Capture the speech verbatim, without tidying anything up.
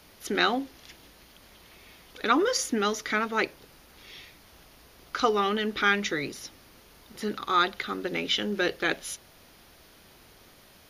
smell. It almost smells kind of like cologne and pine trees. It's an odd combination, but that's